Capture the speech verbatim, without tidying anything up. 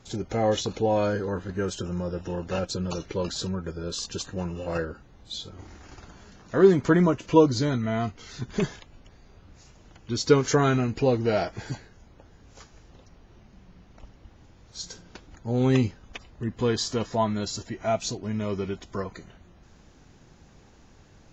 to the power supply or if it goes to the motherboard. That's another plug similar to this, just one wire. So everything pretty much plugs in, man. Just don't try and unplug that. Just only replace stuff on this if you absolutely know that it's broken.